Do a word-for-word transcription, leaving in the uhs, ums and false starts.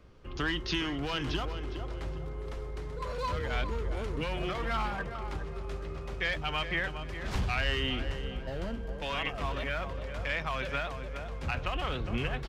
Three, two, one, jump. Oh god. Whoa, no god. Okay, I'm up here. I... Pulling, pulling up. Okay, Holly's up. I thought I was next.